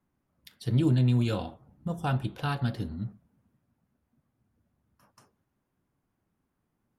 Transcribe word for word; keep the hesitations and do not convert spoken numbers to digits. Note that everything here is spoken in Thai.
ฉันอยู่ในนิวยอร์กเมื่อความผิดพลาดมาถึง